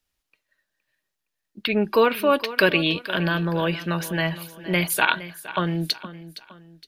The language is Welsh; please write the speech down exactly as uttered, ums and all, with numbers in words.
Dwi'n gorfod gyrru yn aml wythnos nesaf, ond